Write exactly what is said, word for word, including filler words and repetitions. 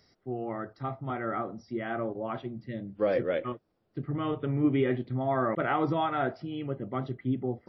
for Tough Mudder out in Seattle, Washington. Right, to right. Promote, to promote the movie Edge of Tomorrow. But I was on a team with a bunch of people